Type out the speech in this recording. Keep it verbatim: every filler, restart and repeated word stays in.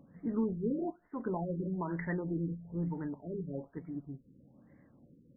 Die Illusion zu glauben, man könne den Bestrebungen Einhalt gebieten.